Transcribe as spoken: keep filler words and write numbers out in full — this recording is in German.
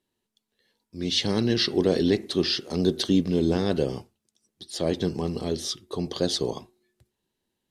Mechanisch oder elektrisch angetriebene Lader bezeichnet man als Kompressor.